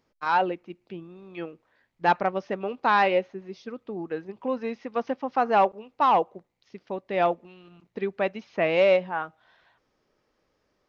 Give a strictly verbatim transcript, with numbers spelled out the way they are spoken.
pallet, pinho, dá para você montar essas estruturas. Inclusive, se você for fazer algum palco, se for ter algum trio pé de serra,